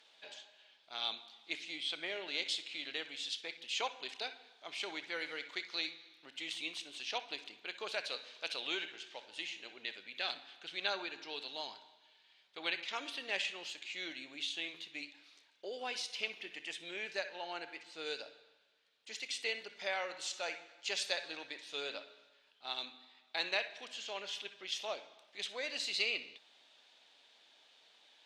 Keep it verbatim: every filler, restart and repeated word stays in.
Um, if you summarily executed every suspected shoplifter, I'm sure we'd very, very quickly reduce the incidence of shoplifting. But of course that's a, that's a ludicrous proposition. It would never be done because we know where to draw the line. But when it comes to national security, we seem to be always tempted to just move that line a bit further. Just extend the power of the state just that little bit further. Um, and that puts us on a slippery slope. Because where does this end?